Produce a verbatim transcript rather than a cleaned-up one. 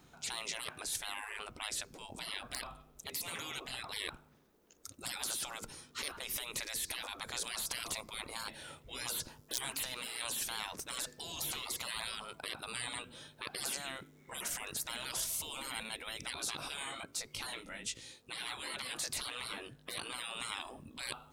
change of atmosphere and the place of Port Vale, but it's not all about that. That was a sort of happy thing to discover because my starting point here was anti-Mansfield. There's all sorts going on at the moment. As you referenced, they lost four nil in midweek. That was at home to Cambridge. Now they went down to ten men at nil nil, but